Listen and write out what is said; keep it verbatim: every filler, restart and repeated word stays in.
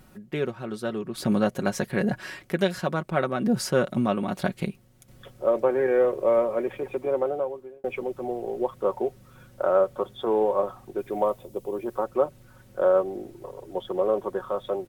ډیرو هلو ځلو وروسته مو دا ترلاسه کړې ده که دغه خبر په اړه باندې اوس معلومات راکړئ. بله علي خیل صاحب ډېره مننه اول د چې موږ ته مو وخت راکړو تر څو د جومات د پروژې په هکله مسلمانانو ته خاصا